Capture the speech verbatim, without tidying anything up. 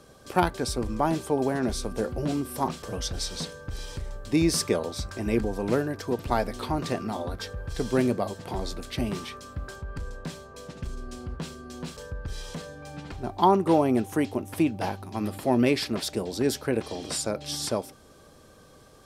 practice of mindful awareness of their own thought processes. These skills enable the learner to apply the content knowledge to bring about positive change. Now, ongoing and frequent feedback on the formation of skills is critical to such self